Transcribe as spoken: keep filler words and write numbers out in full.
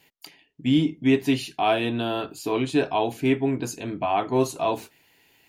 Wie wird sich eine solche Aufhebung des Embargos auf